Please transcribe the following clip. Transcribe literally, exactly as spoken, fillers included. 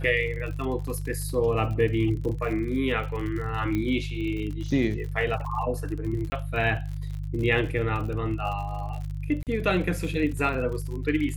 che in realtà molto spesso la bevi in compagnia, con amici, dici, sì. fai la pausa, ti prendi un caffè, quindi è anche una bevanda che ti aiuta anche a socializzare da questo punto di vista.